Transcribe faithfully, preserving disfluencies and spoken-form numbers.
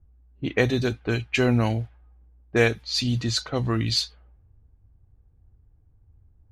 He edited the journal "Dead Sea Discoveries".